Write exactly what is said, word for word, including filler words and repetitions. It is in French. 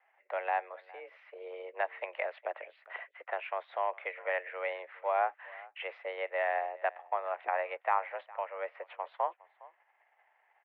Dans l'âme aussi, c'est Nothing Else Matters. C'est une chanson que je voulais jouer une fois. J'ai essayé de, d'apprendre à faire la guitare juste pour jouer cette chanson.